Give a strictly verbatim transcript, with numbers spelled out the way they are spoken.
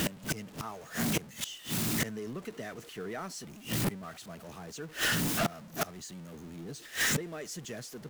and in our image. And they look at that with curiosity, remarks Michael Heiser. Um, obviously, you know who he is. They might suggest that the